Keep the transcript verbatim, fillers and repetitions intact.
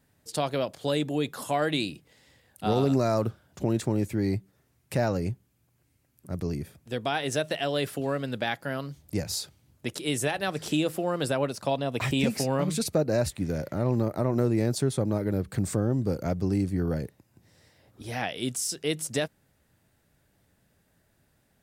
Let's talk about Playboi Carti. Rolling uh, Loud, twenty twenty-three, Cali, I believe. They're by. Is that the L A Forum in the background? Yes. The, is that now the Kia Forum? Is that what it's called now, the I Kia Forum? So. I was just about to ask you that. I don't know. I don't know the answer, so I'm not going to confirm, but I believe you're right. Yeah, it's it's definitely.